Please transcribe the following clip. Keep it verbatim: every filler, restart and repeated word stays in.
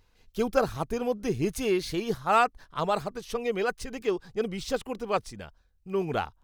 কেউ তার হাতের মধ্যে হেঁচে সেই হাত আমার হাতের সঙ্গে মেলাচ্ছে দেখেও যেন বিশ্বাস করতে পারছি না। নোংরা!